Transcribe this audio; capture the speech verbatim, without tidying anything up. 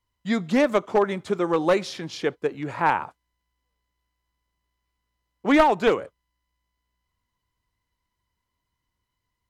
You give according to the relationship that you have. We all do it.